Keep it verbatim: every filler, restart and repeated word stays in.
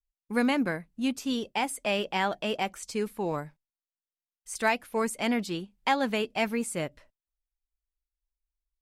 Remember, U T S A L A X twenty-four. Strike Force Energy, elevate every sip.